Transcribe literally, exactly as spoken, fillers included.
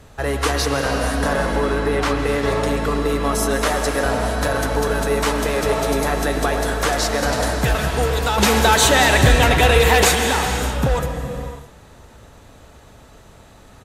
अरे कैशवर करनपुर दे मुंडे वेखी कुंडी मस अटैच करा करनपुर दे मुंडे वेखी हेडलाइट बाइक फ्लैश करा करनपुर दा मुंडा शहर कंगन करे है झीला।